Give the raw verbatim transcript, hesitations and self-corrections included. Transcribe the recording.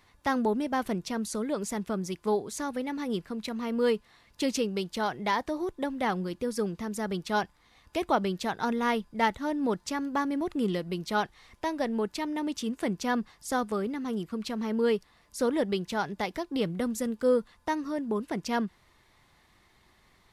tăng bốn mươi ba phần trăm số lượng sản phẩm dịch vụ so với năm hai nghìn không trăm hai mươi. Chương trình bình chọn đã thu hút đông đảo người tiêu dùng tham gia bình chọn. Kết quả bình chọn online đạt hơn một trăm ba mươi mốt nghìn lượt bình chọn, tăng gần một trăm năm mươi chín phần trăm so với năm hai nghìn không trăm hai mươi. Số lượt bình chọn tại các điểm đông dân cư tăng hơn bốn phần trăm.